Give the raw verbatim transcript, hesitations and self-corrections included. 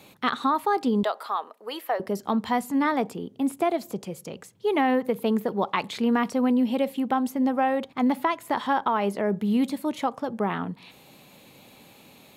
At half our dean dot com, we focus on personality instead of statistics. You know, the things that will actually matter when you hit a few bumps in the road, and the facts that her eyes are a beautiful chocolate brown,